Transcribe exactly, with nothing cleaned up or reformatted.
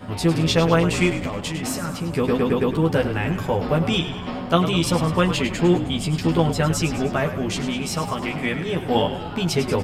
旧金山湾区导致夏天游游游多的南口关闭，当地消防官指出，已经出动将近五百五十名消防人员灭火，并且有